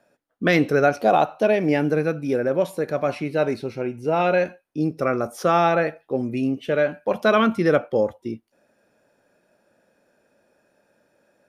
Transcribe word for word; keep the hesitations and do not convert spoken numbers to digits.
Mentre dal carattere mi andrete a dire le vostre capacità di socializzare, intrallazzare, convincere, portare avanti dei rapporti.